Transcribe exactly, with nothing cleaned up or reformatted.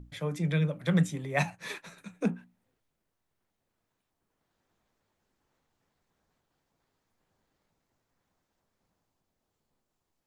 时候竞争怎么这么激烈？